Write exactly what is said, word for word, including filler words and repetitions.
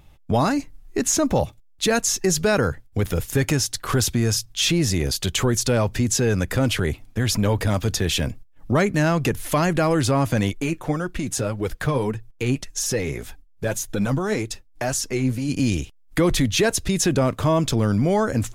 Why? It's simple. Jets is better. With the thickest, crispiest, cheesiest Detroit-style pizza in the country, there's no competition. Right now, get five dollars off any eight-corner pizza with code eight save. That's the number eight, S A V E. Go to jets pizza dot com to learn more and